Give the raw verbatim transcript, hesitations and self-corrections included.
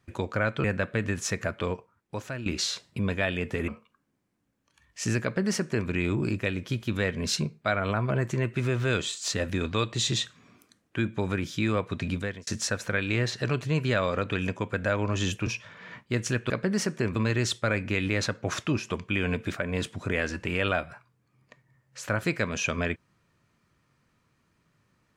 κράτος τριάντα πέντε τοις εκατό, ο Θαλής, η μεγάλη εταιρεία. Στις δεκαπέντε Σεπτεμβρίου η γαλλική κυβέρνηση παραλάμβανε την επιβεβαίωση της αδειοδότησης του υποβρυχίου από την κυβέρνηση της Αυστραλίας, ενώ την ίδια ώρα το ελληνικό Πεντάγωνο συζητούσε για τις δεκαπέντε Σεπτεμβρίου παραγγελίες από αυτούς των πλοίων επιφανείας που χρειάζεται η Ελλάδα. Στραφήκαμε στους Αμερικανούς.